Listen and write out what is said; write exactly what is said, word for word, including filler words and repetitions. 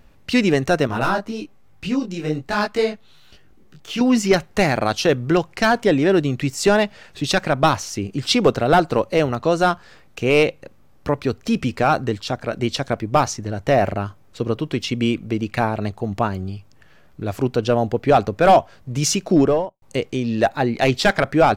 più diventate malati, più diventate chiusi a terra, cioè bloccati a livello di intuizione sui chakra bassi. Il cibo, tra l'altro, è una cosa che è proprio tipica del chakra, dei chakra più bassi della terra, soprattutto i cibi, vedi, carne e compagni. La frutta già va un po' più alto, però di sicuro il, ai, ai chakra più alti,